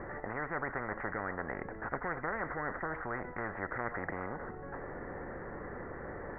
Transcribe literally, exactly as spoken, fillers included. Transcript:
And here's everything that you're going to need. Of course, very important, firstly, is your coffee beans.